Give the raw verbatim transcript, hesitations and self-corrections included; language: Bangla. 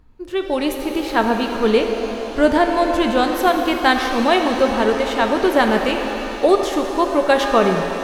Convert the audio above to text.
পরিস্থিতি স্বাভাবিক হলে প্রধানমন্ত্রী জনসনকে তাঁর সময় মতো ভারতে স্বাগত জানাতে ঔৎসুক্য প্রকাশ করেন।